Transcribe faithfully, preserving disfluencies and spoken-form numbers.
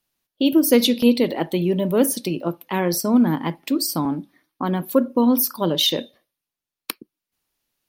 He was educated at the University of Arizona at Tucson on a football scholarship.